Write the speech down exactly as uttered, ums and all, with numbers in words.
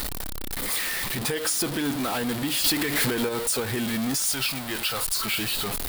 Die Texte bilden eine wichtige Quelle zur hellenistischen Wirtschaftsgeschichte.